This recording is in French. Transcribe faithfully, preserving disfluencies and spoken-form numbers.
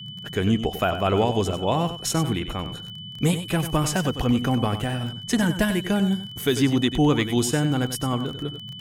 Reconnu pour faire valoir vos avoirs sans vous les prendre. Mais quand vous pensez à votre premier compte bancaire, tu sais, dans le temps à l'école, là, vous faisiez vos dépôts avec vos scènes dans la petite enveloppe. Là.